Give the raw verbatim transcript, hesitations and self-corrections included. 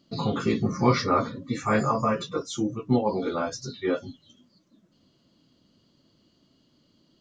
konkreten Vorschlag. Die Feinarbeit dazu wird morgen geleistet werden.